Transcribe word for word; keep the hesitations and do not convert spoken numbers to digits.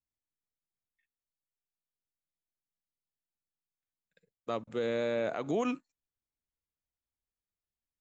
طب آه، اقول.